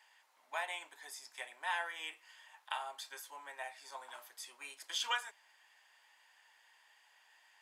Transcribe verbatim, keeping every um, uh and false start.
wedding because he's getting married um, to this woman that he's only known for two weeks. But she wasn't